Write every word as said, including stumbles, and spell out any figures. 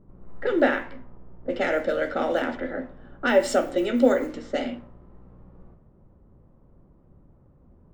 "Come back," the caterpillar called after her. "I have something important to say."